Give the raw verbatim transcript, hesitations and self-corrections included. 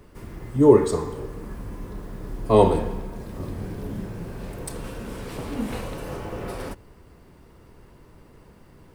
your example. Amen.